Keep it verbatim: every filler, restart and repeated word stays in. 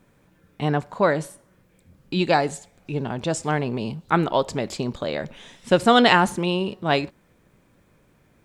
And of course, you guys, you know, just learning me, I'm the ultimate team player. So if someone asked me, like,